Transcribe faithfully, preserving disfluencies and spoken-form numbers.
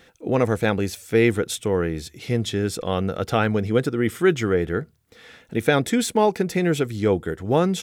One of our family's favorite stories hinges on a time when he went to the refrigerator and he found two small containers of yogurt, one